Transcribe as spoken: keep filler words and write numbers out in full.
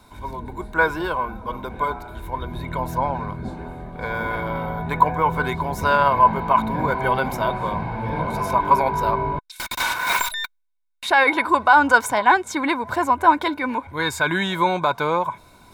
Beaucoup de plaisir, une bande de potes qui font de la musique ensemble. Euh, dès qu'on peut, on fait des concerts un peu partout et puis on aime ça, quoi. Donc ça, ça représente ça. Je suis avec le groupe Bounds of Silence, si vous voulez vous présenter en quelques mots. Oui, salut Yvon Bator.